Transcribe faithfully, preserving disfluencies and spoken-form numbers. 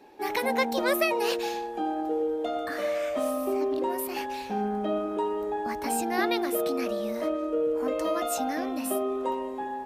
なかなか来ませんね。すみません。私が雨が好きな理由、本当は違うんです。